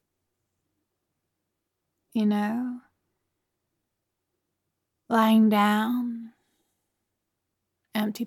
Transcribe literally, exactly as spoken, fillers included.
you know, lying down, empty